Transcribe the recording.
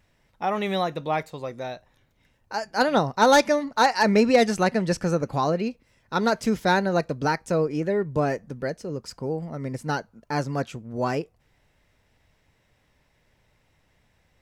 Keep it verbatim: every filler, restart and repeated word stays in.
I don't even like the black toes like that. I, I don't know. I like them. I, I maybe I just like them just because of the quality. I'm not too fan of like the black toe either, but the bread toe looks cool. I mean, it's not as much white.